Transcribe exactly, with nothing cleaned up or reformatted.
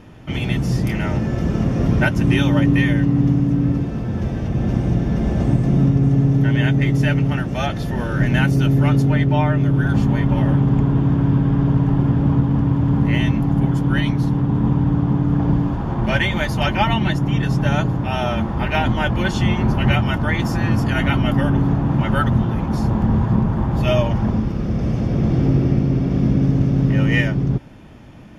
I mean, it's, you know, that's a deal right there. I mean, I paid seven hundred bucks for, and that's the front sway bar and the rear sway bar. And four springs. But anyway, so I got all my Steeda stuff. Uh, I got my bushings, I got my braces, and I got my vertical, my vertical links. So, hell yeah.